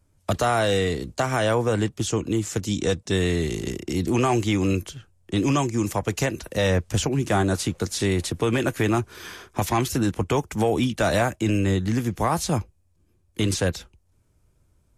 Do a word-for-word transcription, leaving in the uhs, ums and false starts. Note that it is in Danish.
Og der, øh, der har jeg jo været lidt besundelig, fordi at øh, et unavngivet, en unavngiven fabrikant af personhygiejneartikler til, til både mænd og kvinder har fremstillet et produkt, hvor i der er en øh, lille vibrator indsat.